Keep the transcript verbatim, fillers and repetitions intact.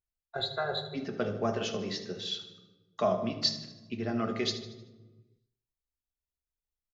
Està escrita per a quatre solistes, cor mixt i gran orquestra.